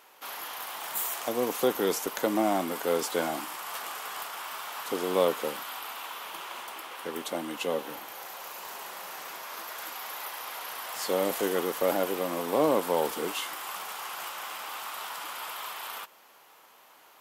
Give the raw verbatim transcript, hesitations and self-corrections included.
That little flicker is the command that goes down to the loco every time you jog it. So I figured if I have it on a lower voltage,